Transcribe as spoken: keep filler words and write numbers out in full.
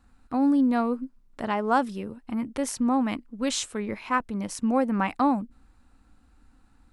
Only know that I love you, and at this moment wish for your happiness more than my own.